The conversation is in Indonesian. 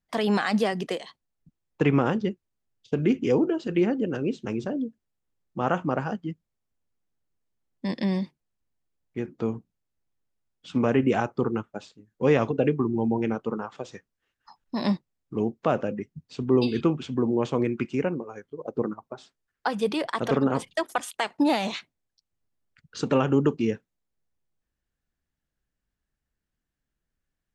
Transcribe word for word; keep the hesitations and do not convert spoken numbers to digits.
terima aja gitu ya? Terima aja. Sedih, ya udah sedih aja, nangis, nangis aja. Marah, marah aja. Mm-mm. Gitu. Sembari diatur nafasnya. Oh ya, aku tadi belum ngomongin atur nafas ya. Mm-mm. Lupa tadi. Sebelum itu, sebelum ngosongin pikiran malah itu atur nafas. Oh, jadi atur, atur nafas naf- itu first step-nya ya? Setelah duduk, iya.